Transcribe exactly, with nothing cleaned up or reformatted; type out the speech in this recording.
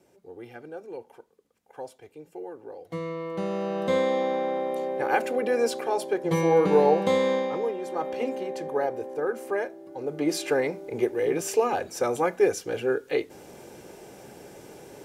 where we have another little cr cross-picking forward roll. Now after we do this cross-picking forward roll, I'm going to use my pinky to grab the third fret on the B string and get ready to slide. Sounds like this, measure eight.